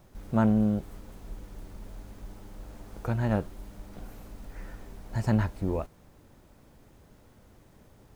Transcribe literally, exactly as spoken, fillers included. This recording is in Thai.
มันก็น่าจะน่าจะหนักอยู่อะ